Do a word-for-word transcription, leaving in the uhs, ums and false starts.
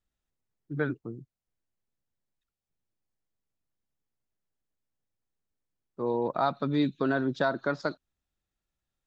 बिल्कुल। तो आप अभी पुनर्विचार कर सकते।